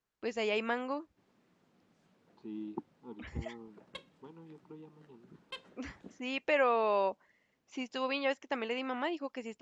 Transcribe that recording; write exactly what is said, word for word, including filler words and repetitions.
Pues ahí hay mango. Sí, ahorita, bueno, yo creo ya mañana. Sí, pero sí estuvo bien. Ya ves que también le di mamá, dijo que sí